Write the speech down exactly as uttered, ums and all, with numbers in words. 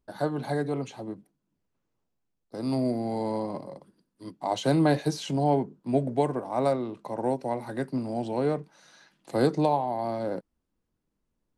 حابب الحاجة دي ولا مش حاببها؟ لأنه عشان ما يحسش إن هو مجبر على القرارات وعلى حاجات من وهو صغير، فيطلع